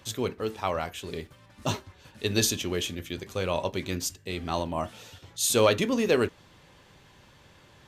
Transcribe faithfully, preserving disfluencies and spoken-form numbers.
Just go in Earth Power, actually, in this situation, if you're the Claydol up against a Malamar. So I do believe that...